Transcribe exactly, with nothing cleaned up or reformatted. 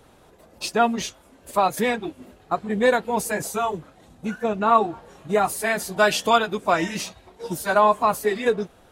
Estamos fazendo a primeira concessão de canal de acesso da história do país, que será uma parceria do